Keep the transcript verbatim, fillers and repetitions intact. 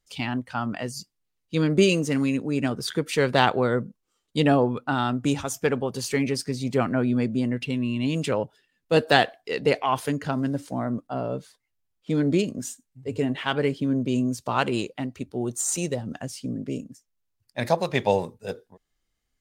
can come as human beings. And we we know the scripture of that where, you know, um, be hospitable to strangers because you don't know, you may be entertaining an angel, but that they often come in the form of human beings. They can inhabit a human being's body and people would see them as human beings. And a couple of people that